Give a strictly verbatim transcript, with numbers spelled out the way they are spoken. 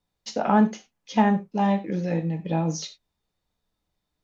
İşte antik kentler üzerine birazcık.